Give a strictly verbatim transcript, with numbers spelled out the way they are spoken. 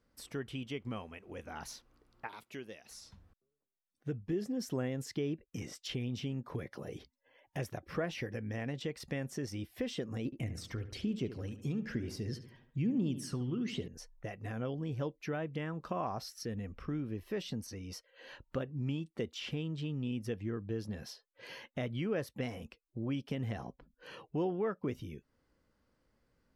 strategic moment with us after this. The business landscape is changing quickly as the pressure to manage expenses efficiently and strategically increases. You need solutions that not only help drive down costs and improve efficiencies, but meet the changing needs of your business. At U S Bank, we can help. We'll work with you